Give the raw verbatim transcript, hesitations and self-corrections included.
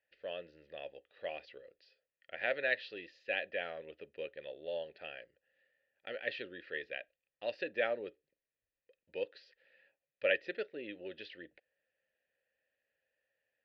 Franzen's novel Crossroads. I haven't actually sat down with a book in a long time. I, I should rephrase that. I'll sit down with books, but I typically will just read.